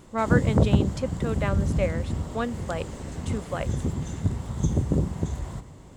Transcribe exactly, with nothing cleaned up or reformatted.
Robert and Jane tiptoed down the stairs. One flight, two flights.